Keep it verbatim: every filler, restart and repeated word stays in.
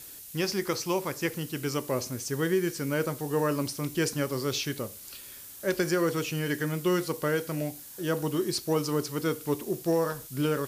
Несколько слов о технике безопасности. Вы видите, на этом пуговальном станке снята защита. Это делать очень не рекомендуется, поэтому я буду использовать вот этот вот упор для